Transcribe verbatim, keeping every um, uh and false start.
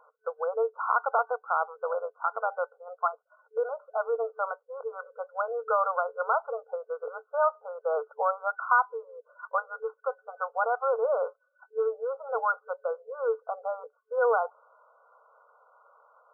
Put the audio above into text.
the way they talk about their problems, the way they talk about their pain points, it makes everything so much easier, because when you go to write your marketing pages or your sales pages or your copy or your descriptions or whatever it is, you're using the words that they use, and they feel like